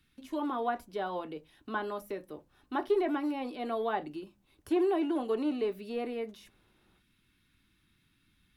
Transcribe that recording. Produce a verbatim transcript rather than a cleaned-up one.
Chuo ma wat jaode manosetho, makinde mang'eny en owadgi. Timno iluongo ni leverage.